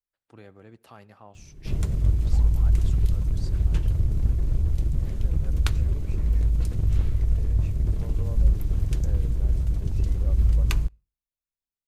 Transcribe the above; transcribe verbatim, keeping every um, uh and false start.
Buraya böyle bir tiny house şey yapabilirsin. Mahallesi kurabilirsin. Şimdi o zaman